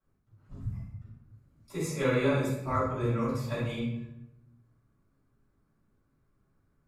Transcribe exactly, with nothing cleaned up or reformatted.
This area is part of the North Fannin